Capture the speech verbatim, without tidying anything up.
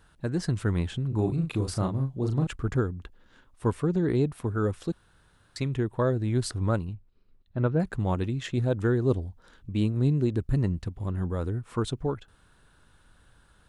At this information, Go-Inkyo-sama was much perturbed, for further aid for her affliction seemed to require the use of money, and of that commodity she had very little, being mainly dependent upon her brother for support.